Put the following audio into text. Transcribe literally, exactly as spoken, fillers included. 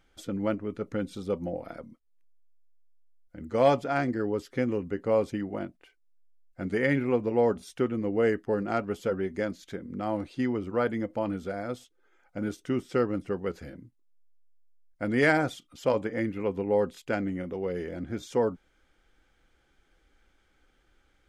and went with the princes of Moab. And God's anger was kindled because he went. And the angel of the Lord stood in the way for an adversary against him. Now he was riding upon his ass, and his two servants were with him. And the ass saw the angel of the Lord standing in the way, and his sword